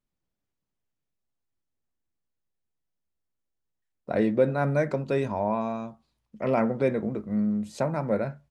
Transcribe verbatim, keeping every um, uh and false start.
Tại vì bên anh ấy công ty họ, anh làm công ty này cũng được sáu năm rồi đó.